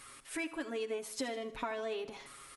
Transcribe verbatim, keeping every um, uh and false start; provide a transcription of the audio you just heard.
Frequently they stood and parleyed.